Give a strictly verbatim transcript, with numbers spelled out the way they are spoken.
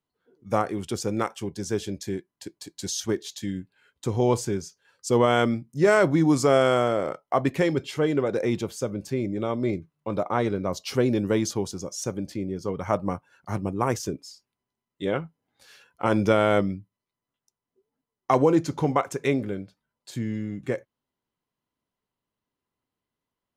that it was just a natural decision to to to, to switch to to horses. So um, yeah, we was uh, I became a trainer at the age of seventeen. You know what I mean? On the island, I was training racehorses at seventeen years old. I had my I had my license, yeah, and um, I wanted to come back to England to get